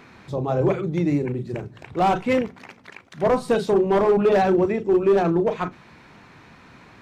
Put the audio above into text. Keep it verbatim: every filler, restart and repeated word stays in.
Soomaaliya wax u diidayna ma jiraan laakiin process oo maro u leeyahay wadiiq u leeyahay lagu xaq